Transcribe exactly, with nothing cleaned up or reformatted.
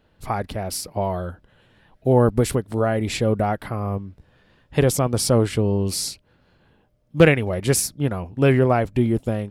podcasts are, or bushwick variety show dot com. Hit us on the socials. But anyway, just, you know, live your life, do your thing.